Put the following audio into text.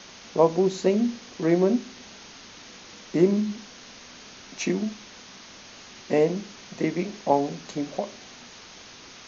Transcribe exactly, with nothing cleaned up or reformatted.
Rabu Singh, Raymond, Lim Chew, and David Ong Kim Huat.